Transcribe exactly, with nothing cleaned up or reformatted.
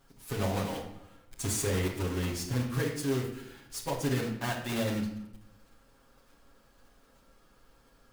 phenomenal, to say the least. And great to have spotted him at the end